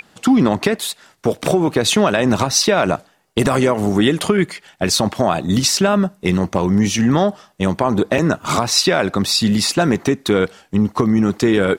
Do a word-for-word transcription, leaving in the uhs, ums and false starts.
Tout une enquête pour provocation à la haine raciale. Et d'ailleurs, vous voyez le truc, elle s'en prend à l'islam et non pas aux musulmans, et on parle de haine raciale, comme si l'islam était euh, une communauté euh,